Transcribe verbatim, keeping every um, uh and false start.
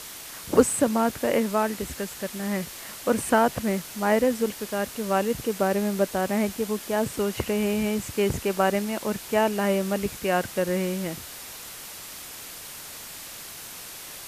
उस समात का अहवाल डिस्कस करना है और साथ में माहिरा जुल्फ़िकार के वालिद के बारे में बताना है कि वो क्या सोच रहे हैं इस केस के बारे में और क्या लाएअमल इख्तियार कर रहे हैं।